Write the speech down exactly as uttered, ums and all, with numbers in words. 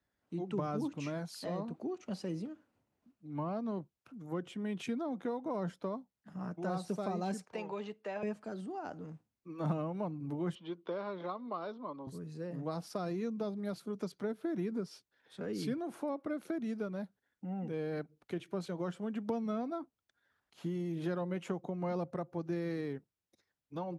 E o tu básico, curte? Né? Só... É, tu curte um açaizinho? Mano, vou te mentir não, que eu gosto, ó. Ah, tá. Se tu falasse tipo... que tem gosto de terra, eu ia ficar zoado. Não, mano, gosto de terra jamais, mano. Pois é. O açaí é das minhas frutas preferidas. Isso aí. Se não for a preferida, né? Hum. É, porque, tipo assim, eu gosto muito de banana, que geralmente eu como ela pra poder não